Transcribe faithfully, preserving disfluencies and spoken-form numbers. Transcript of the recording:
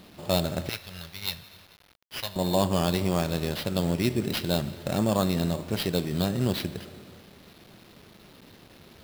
قال أتيت النبي صلى الله عليه وعلى آله وسلم أريد الإسلام فأمرني أن أغتسل بماء وسدر.